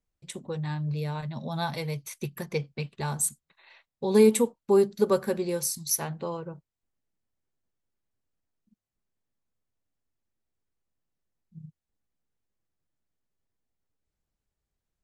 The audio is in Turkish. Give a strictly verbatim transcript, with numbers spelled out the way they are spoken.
Çok önemli yani ona evet dikkat etmek lazım. Olaya çok boyutlu bakabiliyorsun sen doğru.